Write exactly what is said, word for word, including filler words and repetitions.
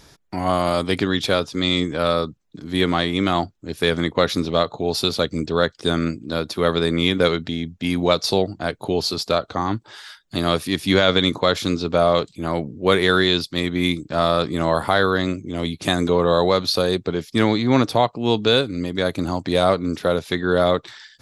Uh, they could reach out to me uh, via my email. If they have any questions about Coolsys, I can direct them uh, to whoever they need. That would be b wetzel at coolsys dot com. You know, if, if you have any questions about, you know, what areas maybe, uh, you know, are hiring, you know, you can go to our website. But if, you know, you want to talk a little bit and maybe I can help you out and try to figure out,